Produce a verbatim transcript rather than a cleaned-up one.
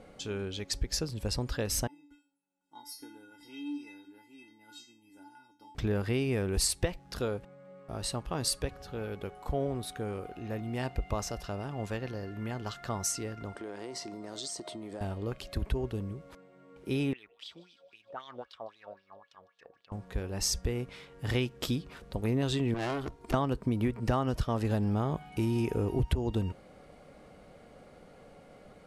J'explique ça d'une façon très simple. En ce que le Ré, le Ré est l'énergie de l'univers. Donc le Ré, le spectre, euh, si on prend un spectre de cône, ce que la lumière peut passer à travers, on verrait la lumière de l'arc-en-ciel. Donc le Ré, c'est l'énergie de cet univers-là qui est autour de nous. Et le Ki est dans notre environnement. Donc euh, l'aspect Reiki, donc l'énergie de l'univers dans notre milieu, dans notre environnement et euh, autour de nous.